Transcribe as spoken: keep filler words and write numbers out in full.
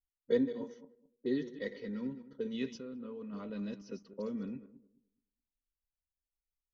Wenn auf Bilderkennung trainierte neuronale Netze träumen.